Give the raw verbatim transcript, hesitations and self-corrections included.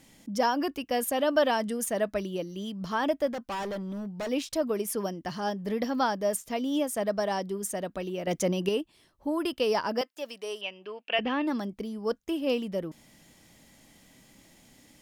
ಜಾಗತಿಕ ಸರಬರಾಜು ಸರಪಳಿಯಲ್ಲಿ ಭಾರತದ ಪಾಲನ್ನು ಬಲಿಷ್ಠಗೊಳಿಸುವಂತಹ ದೃಢವಾದ ಸ್ಥಳೀಯ ಸರಬರಾಜು ಸರಪಳಿಯ ರಚನೆಗೆ ಹೂಡಿಕೆಯ ಅಗತ್ಯವಿದೆ ಎಂದು ಪ್ರಧಾನಮಂತ್ರಿ ಒತ್ತಿ ಹೇಳಿದರು.